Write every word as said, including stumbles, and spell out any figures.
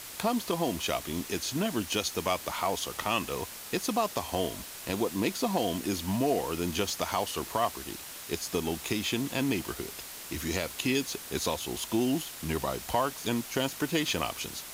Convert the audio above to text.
Comes to home shopping, it's never just about the house or condo. It's about the home. And what makes a home is more than just the house or property. It's the location and neighborhood. If you have kids, it's also schools, nearby parks, and transportation options.